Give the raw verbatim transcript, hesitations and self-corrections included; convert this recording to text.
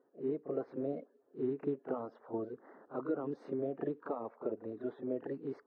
ए plus में एक ही transpose, अगर हम सिमेट्रिक का ऑफ कर दें, जो सिमेट्रिक इस